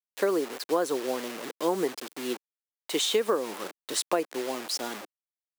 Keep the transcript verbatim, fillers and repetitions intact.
Surely this was a warning, an omen to heed, to shiver over, despite the warm sun.